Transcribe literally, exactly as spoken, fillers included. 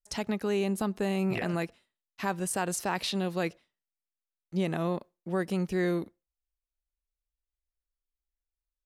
technically in something yeah. and like have the satisfaction of like, you know, working through